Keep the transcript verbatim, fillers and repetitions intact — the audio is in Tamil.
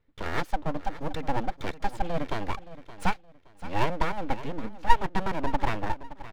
காசு கொடுத்து கூட்டிட்டு வந்து கட்ட சொல்லி இருக்காங்க. ஏன்டா இந்த டீம் இவ்வளவு மட்டமா நடந்துக்கிறாங்க?